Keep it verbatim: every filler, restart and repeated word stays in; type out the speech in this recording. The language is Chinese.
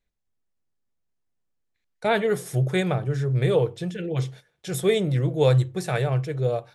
当然就是浮亏嘛，就是没有真正落实。之所以你如果你不想让这个